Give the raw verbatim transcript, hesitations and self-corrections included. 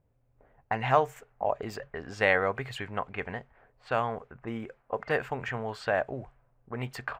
And health is zero because we've not given it. So the update function will say, oh, we need to